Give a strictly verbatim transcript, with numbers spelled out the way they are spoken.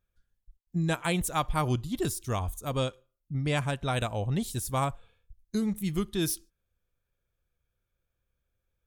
eine eins A-Parodie des Drafts, aber mehr halt leider auch nicht. Es war, irgendwie wirkte es